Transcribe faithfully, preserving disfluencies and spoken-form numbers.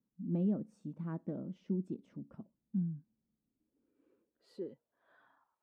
没有其他的疏解出口。嗯，是。